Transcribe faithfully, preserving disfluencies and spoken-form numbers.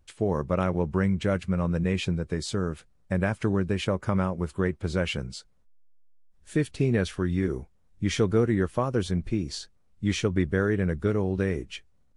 For but I will bring judgment on the nation that they serve, and afterward they shall come out with great possessions. fifteen As for you, you shall go to your fathers in peace, you shall be buried in a good old age.